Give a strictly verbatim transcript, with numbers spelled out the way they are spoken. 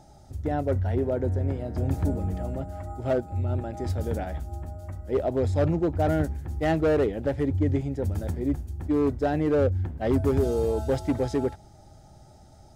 त्यहाँबाट घाइबाट चाहिँ नि यहाँ जोङफु भन्ने ठाउँमा गुफामा मान्छे सरेर आयो है। अब सर्नुको कारण त्यहाँ गएर हेर्दाखेरि के देखिन्छ भन्दाखेरि त्यो जहाँनिर घाइको बस्ती बसेको